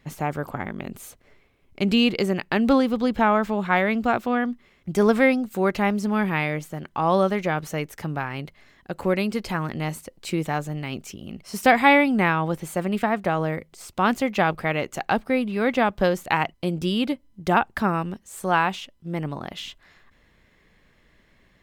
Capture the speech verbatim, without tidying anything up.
S five requirements. Indeed is an unbelievably powerful hiring platform, delivering four times more hires than all other job sites combined, according to Talent Nest two thousand nineteen. So start hiring now with a seventy-five dollars sponsored job credit to upgrade your job post at indeed.com slash minimalish.